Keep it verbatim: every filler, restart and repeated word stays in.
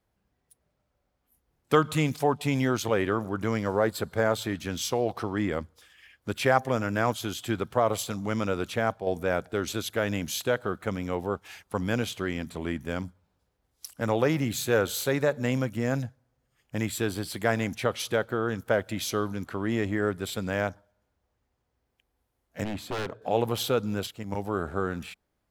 thirteen, fourteen years later, we're doing a rites of passage in Seoul, Korea. The chaplain announces to the Protestant women of the chapel that there's this guy named Stecker coming over from ministry and to lead them. And a lady says, say that name again. And he says, it's a guy named Chuck Stecker. In fact, he served in Korea here, this and that. And he said, all of a sudden this came over her and she